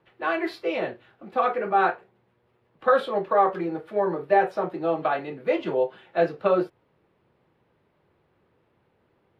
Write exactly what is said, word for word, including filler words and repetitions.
Now understand, I'm talking about personal property in the form of that's something owned by an individual as opposed to